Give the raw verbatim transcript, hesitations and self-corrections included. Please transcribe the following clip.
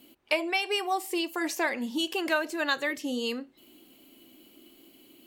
And maybe we'll see for certain he can go to another team.